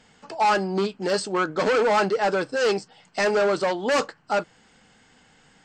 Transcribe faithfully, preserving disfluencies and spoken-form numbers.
on neatness. We're going on to other things, and there was a look of